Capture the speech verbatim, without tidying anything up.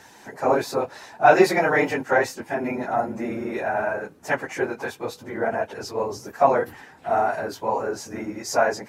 colors. So uh, these are going to range in price depending on the uh, temperature that they're supposed to be run at, as well as the color, uh, as well as the size and